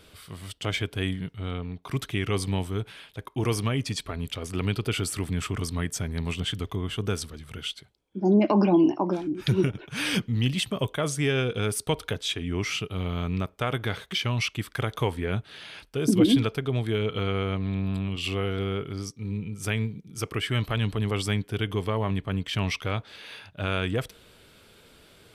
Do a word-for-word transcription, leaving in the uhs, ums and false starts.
w czasie tej um, krótkiej rozmowy tak urozmaicić pani czas. Dla mnie to też jest również urozmaicenie. Można się do kogoś odezwać wreszcie. Dla mnie ogromny, ogromny. Mieliśmy okazję spotkać się już na targach książki w Krakowie. To jest mhm. właśnie dlatego mówię, że zaprosiłem panią, ponieważ zaintrygowała mnie pani książka. Ja w